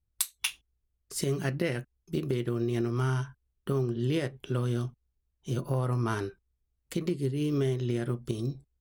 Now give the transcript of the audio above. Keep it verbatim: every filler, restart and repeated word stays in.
Ceng adek bibedo nino ma dong lyet loyo i oro man ki digri me lyeto piny